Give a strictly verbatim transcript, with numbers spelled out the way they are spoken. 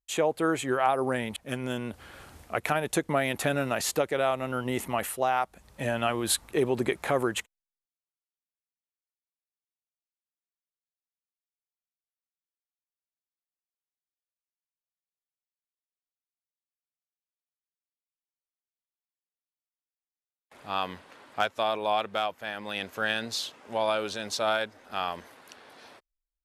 shelters, you're out of range. And then I kind of took my antenna and I stuck it out underneath my flap, and I was able to get coverage. Um, I thought a lot about family and friends while I was inside. Um,